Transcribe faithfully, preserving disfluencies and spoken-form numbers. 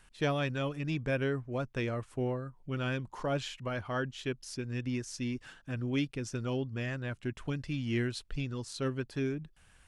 Shall I know any better what they are for, when I am crushed by hardships and idiocy, and weak as an old man after twenty years' penal servitude?